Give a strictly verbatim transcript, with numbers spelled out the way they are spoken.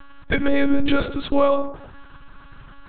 It may have been just as well.